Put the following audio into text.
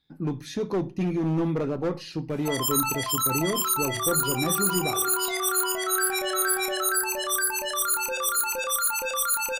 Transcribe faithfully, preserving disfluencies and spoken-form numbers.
l'opció que obtingui un nombre de vots superior d'entre superiors dels vots emesos i vàlids.